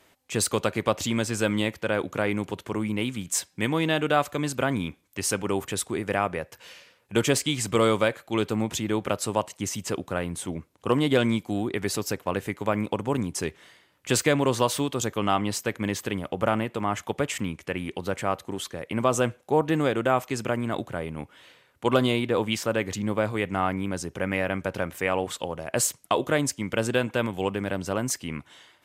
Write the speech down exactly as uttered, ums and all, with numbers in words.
Česko taky patří mezi země, které Ukrajinu podporují nejvíc, mimo jiné dodávkami zbraní. Ty se budou v Česku i vyrábět. Do českých zbrojovek kvůli tomu přijdou pracovat tisíce Ukrajinců. Kromě dělníků i vysoce kvalifikovaní odborníci. Českému rozhlasu to řekl náměstek ministryně obrany Tomáš Kopečný, který od začátku ruské invaze koordinuje dodávky zbraní na Ukrajinu. Podle něj jde o výsledek říjnového jednání mezi premiérem Petrem Fialou z O D S a ukrajinským prezidentem Volodymyrem Zelenským.